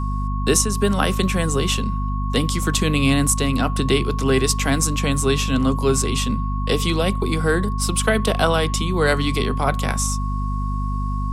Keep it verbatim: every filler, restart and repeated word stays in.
This has been Life in Translation. Thank you for tuning in and staying up to date with the latest trends in translation and localization. If you like what you heard, subscribe to L I T wherever you get your podcasts.